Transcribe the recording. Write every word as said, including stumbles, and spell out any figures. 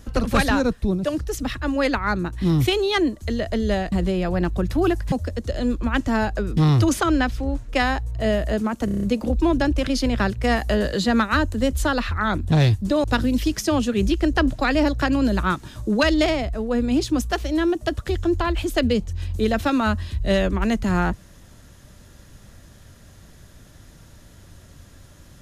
تصوير تونس دونك تصبح اموال عامه. مم. ثانيا هذايا وانا قلته لك معناتها تصنف ك معناتها دي غروبمون دانتيري جينيرال كجماعات ذات صالح عام دونك باغ اون فيكسيون جوريديك نطبقوا عليها القانون العام ولا وماهيش مستثنى من التدقيق نتاع الحسابات. الى فما معناتها